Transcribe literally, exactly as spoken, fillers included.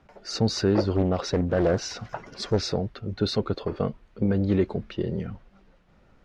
cent seize rue Marcel Balas, soixante, deux cent quatre-vingts Magny-lès-Compiègne